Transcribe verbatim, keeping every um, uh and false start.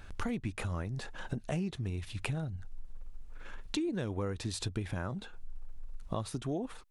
Pray be kind, and aid me if you can." "Do you know where it is to be found?" asked the dwarf.